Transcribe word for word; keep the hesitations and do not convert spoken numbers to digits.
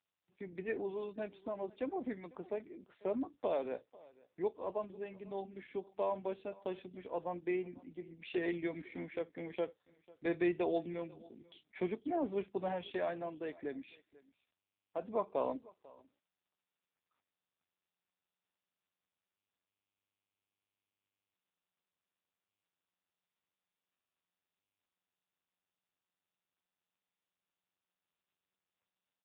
Bir de uzun uzun hepsini anlatacağım o filmi. Kısa kısa mı bari? Yok adam zengin olmuş, yok dağın başına taşınmış, adam beyin gibi bir şey elliyormuş, yumuşak yumuşak. Bebeği de olmuyor. Çocuk mu yazmış bunu, her şeyi aynı anda eklemiş. Hadi bakalım.